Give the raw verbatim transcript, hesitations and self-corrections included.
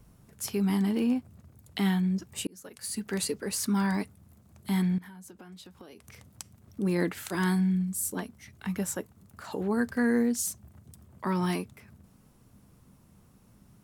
It's humanity. And she's like super, super smart and has a bunch of like weird friends, like I guess like coworkers or like